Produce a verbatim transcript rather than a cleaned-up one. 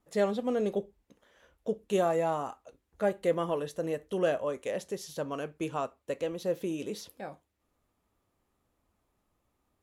Siellä on semmoinen niin kuin kukkia ja kaikkea mahdollista niin, että tulee oikeasti se semmoinen pihatekemisen fiilis. Joo.